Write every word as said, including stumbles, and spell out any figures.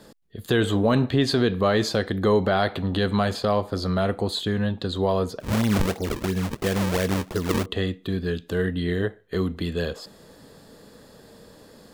If there's one piece of advice I could go back and give myself as a medical student, as well as any medical student getting ready to rotate through their third year, it would be this.